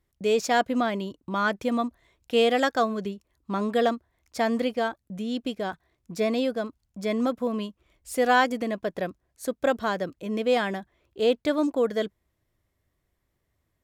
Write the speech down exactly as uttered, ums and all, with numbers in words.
ദേശാഭിമാനി, മാധ്യമം, കേരളകൗമുദി, മംഗളം, ചന്ദ്രിക, ദീപിക, ജനയുഗം, ജന്മഭൂമി, സിറാജ് ദിനപത്രം, സുപ്രഭാതം എന്നിവയാണ് ഏറ്റവും കൂടുതൽ